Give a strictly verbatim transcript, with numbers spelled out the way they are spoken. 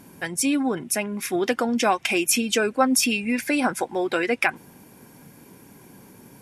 能支援政府的工作，其次序均次於飛行服務隊的緊